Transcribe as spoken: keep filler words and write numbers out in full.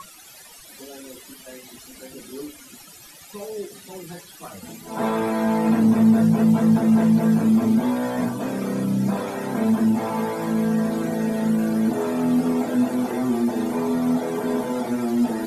Sol, sol rectified.